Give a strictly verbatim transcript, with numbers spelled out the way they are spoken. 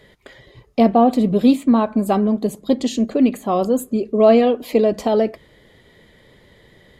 Er baute die Briefmarkensammlung des britischen Königshauses, die Royal Philatelic